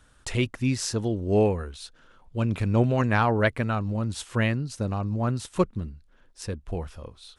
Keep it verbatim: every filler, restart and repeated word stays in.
Take these civil wars. One can no more now reckon on one's friends than on one's footmen, said Porthos.